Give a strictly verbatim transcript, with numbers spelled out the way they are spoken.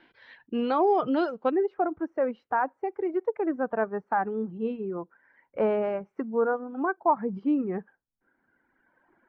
No no quando eles foram para o seu estado, você acredita que eles atravessaram um rio, eh, segurando numa cordinha?